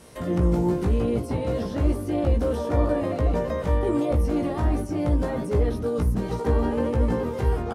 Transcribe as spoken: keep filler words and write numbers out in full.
Любите жизнь всей душой, не теряйте надежду с мечтой.